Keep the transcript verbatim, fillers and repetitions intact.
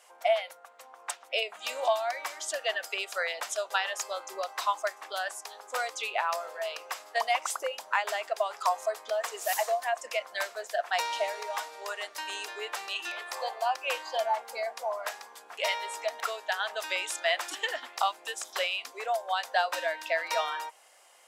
And if you are, you're still gonna pay for it, so might as well do a Comfort Plus for a three hour ride. The next thing I like about Comfort Plus is that I don't have to get nervous that my carry-on wouldn't be with me. It's the luggage that I care for, and it's gonna go down the basement of this plane. We don't want that with our carry-on.